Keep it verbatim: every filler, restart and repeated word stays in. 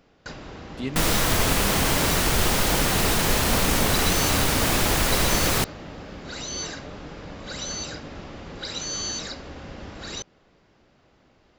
Tiene...